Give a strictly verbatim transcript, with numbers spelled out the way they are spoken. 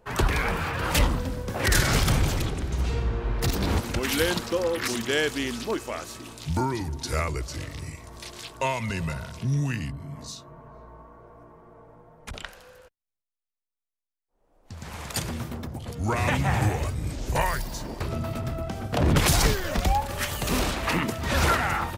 Muy lento, muy débil, muy fácil. Brutality. Omni-Man wins. Round one, fight!